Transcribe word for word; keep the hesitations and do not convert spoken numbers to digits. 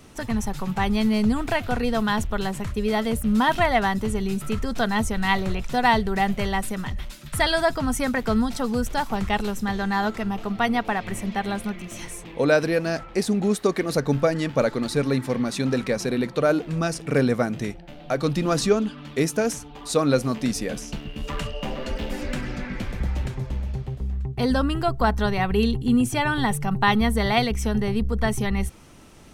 Que nos acompañen en un recorrido más por las actividades más relevantes del Instituto Nacional Electoral durante la semana. Saludo como siempre con mucho gusto a Juan Carlos Maldonado, que me acompaña para presentar las noticias. Hola Adriana, es un gusto que nos acompañen para conocer la información del quehacer electoral más relevante. A continuación, estas son las noticias. El domingo cuatro de abril iniciaron las campañas de la elección de diputaciones